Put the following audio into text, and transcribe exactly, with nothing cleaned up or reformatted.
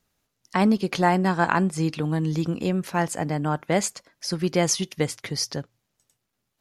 Einige kleinere Ansiedlungen liegen ebenfalls an der Nordwest- sowie der Südwestküste.